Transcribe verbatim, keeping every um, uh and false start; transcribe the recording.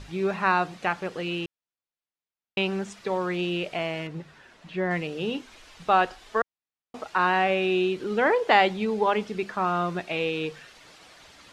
you have definitely story and journey. But first, I learned that you wanted to become a